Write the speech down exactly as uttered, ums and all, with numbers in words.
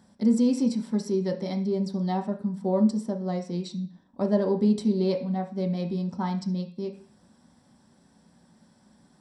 It is easy to foresee that the Indians will never conform to civilization, or that it will be too late whenever they may be inclined to make the